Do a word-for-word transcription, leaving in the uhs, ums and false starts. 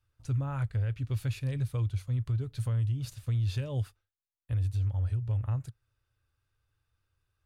te maken? Heb je professionele foto's van je producten, van je diensten, van jezelf? En dan zitten ze me allemaal heel bang aan te